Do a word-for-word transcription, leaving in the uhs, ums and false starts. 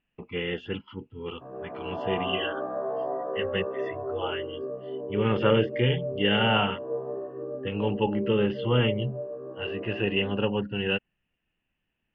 que es el futuro, de cómo sería en veinticinco años. Y bueno, ¿sabes qué? Ya tengo un poquito de sueño, así que sería en otra oportunidad.